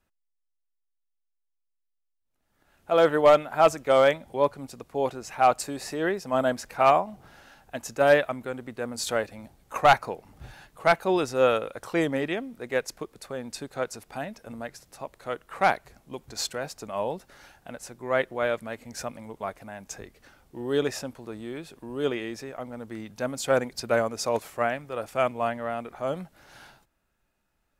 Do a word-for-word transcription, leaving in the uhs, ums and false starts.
Hello everyone, how's it going? Welcome to the Porter's How-To series. My name's Carl, and today I'm going to be demonstrating Crackle. Crackle is a, a clear medium that gets put between two coats of paint and makes the top coat crack, look distressed and old, and it's a great way of making something look like an antique. Really simple to use, really easy. I'm going to be demonstrating it today on this old frame that I found lying around at home.